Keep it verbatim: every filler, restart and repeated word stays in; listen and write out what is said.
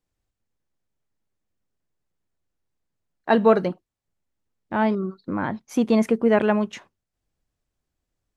al borde. Ay, menos mal. Sí, tienes que cuidarla mucho.